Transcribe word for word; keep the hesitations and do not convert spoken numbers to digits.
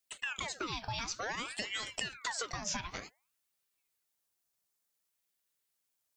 Las moléculas forman, así conservan.